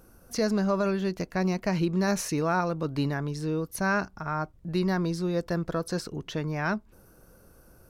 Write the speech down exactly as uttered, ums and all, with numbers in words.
Cia sme hovorili, že je taká nejaká hybná sila alebo dynamizujúca a dynamizuje ten proces učenia.